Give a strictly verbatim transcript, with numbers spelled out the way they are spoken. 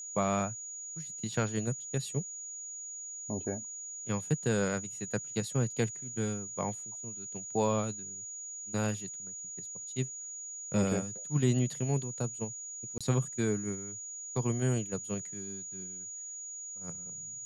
Bah, du coup, j'ai téléchargé une application Ok. et en fait, euh, avec cette application, elle te calcule euh, bah, en fonction de ton poids, de ton âge et ton activité sportive, euh, Ok. tous les nutriments dont tu as besoin. Il faut savoir que le corps humain, il a besoin que de, euh,